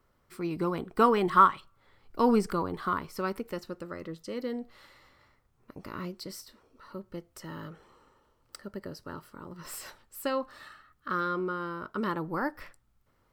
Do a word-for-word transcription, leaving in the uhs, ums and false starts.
before you go in. Go in high. Always go in high. So I think that's what the writers did, and I just hope it uh, hope it goes well for all of us. So um, uh, I'm out of work.